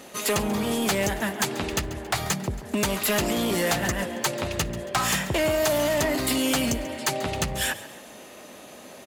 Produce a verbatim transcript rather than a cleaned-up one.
Taumia, nitalia, eti